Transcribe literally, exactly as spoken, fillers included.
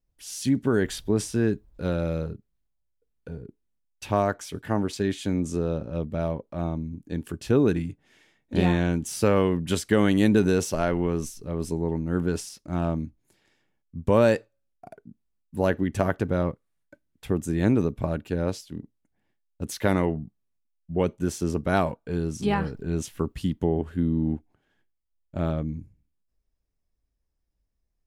super explicit uh, uh, talks or conversations uh, about um, infertility. Yeah. And so just going into this, I was, I was a little nervous. Um, but like we talked about towards the end of the podcast, that's kind of what this is about, is, yeah. uh, is for people who, um,